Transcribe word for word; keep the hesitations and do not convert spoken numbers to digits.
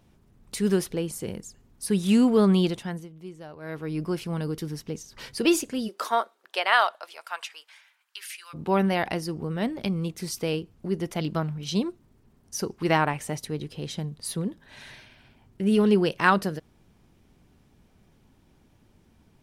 to those places. So you will need a transit visa wherever you go if you want to go to those places. So basically, you can't get out of your country if you are born there as a woman and need to stay with the Taliban regime, so without access to education soon. The only way out of the